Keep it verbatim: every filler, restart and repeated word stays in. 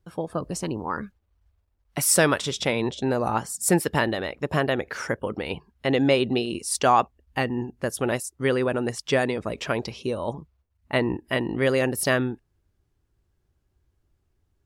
the full focus anymore. So much has changed in the last, since the pandemic. The pandemic crippled me and it made me stop. And that's when I really went on this journey of like trying to heal and, and really understand